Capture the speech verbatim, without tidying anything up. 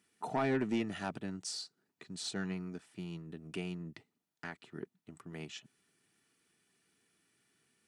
inquired of the inhabitants concerning the fiend and gained accurate information.